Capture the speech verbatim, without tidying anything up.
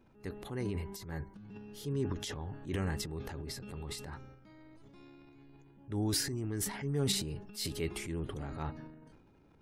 뜩 퍼내긴 했지만 힘이 붙여 일어나지 못하고 있었던 것이다. 노 스님은 살며시 지게 뒤로 돌아가